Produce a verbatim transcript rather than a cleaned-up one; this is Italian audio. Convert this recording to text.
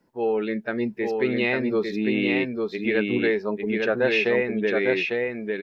lentamente spegnendosi, spegnendosi, le tirature sono cominciate a scendere, a scendere.